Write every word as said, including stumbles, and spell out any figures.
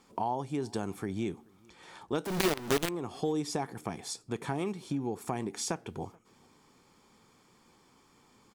all he has done for you. Let them be a living and holy sacrifice, the kind he will find acceptable.